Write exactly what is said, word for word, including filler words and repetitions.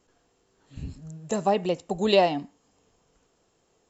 давай блядь погуляем